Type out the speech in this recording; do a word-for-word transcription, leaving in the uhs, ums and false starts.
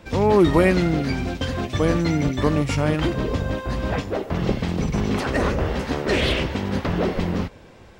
Uy, buen... Buen Ronnie Shine.